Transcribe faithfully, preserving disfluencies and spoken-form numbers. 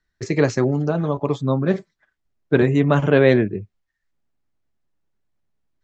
Parece que la segunda, no me acuerdo su nombre, pero es más rebelde.